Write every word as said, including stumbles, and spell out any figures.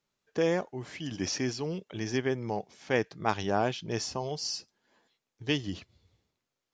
Terre au fil des saisons les événements, fêtes, mariages, naissances, veillées.